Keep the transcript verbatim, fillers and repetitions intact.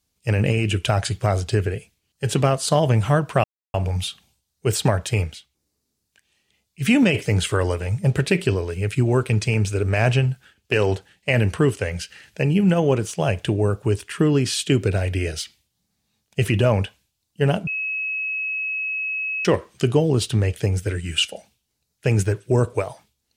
in an age of toxic positivity. It's about solving hard problems with smart teams. If you make things for a living, and particularly if you work in teams that imagine, build, and improve things, then you know what it's like to work with truly stupid ideas. If you don't, you're not. Sure, the goal is to make things that are useful, things that work well,